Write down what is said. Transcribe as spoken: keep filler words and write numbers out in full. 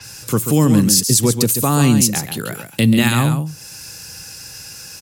Performance is what defines Acura. And now,